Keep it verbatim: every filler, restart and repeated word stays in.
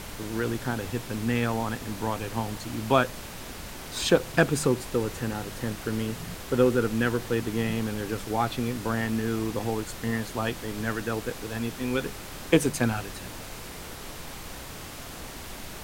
really kind of hit the nail on it and brought it home to you. But episode's still a ten out of ten for me. For those that have never played the game and they're just watching it brand new, the whole experience, like they've never dealt it with anything with it, it's a ten out of ten.